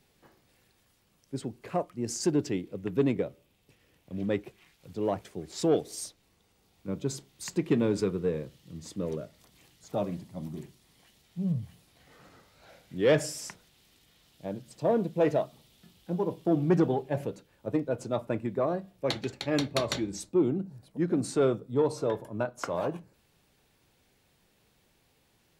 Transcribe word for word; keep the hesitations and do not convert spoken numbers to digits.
This will cut the acidity of the vinegar and will make a delightful sauce. Now just stick your nose over there and smell that. It's starting to come good. Mm. Yes. And it's time to plate up. And what a formidable effort. I think that's enough, thank you, Guy. If I could just hand pass you the spoon, you can serve yourself on that side.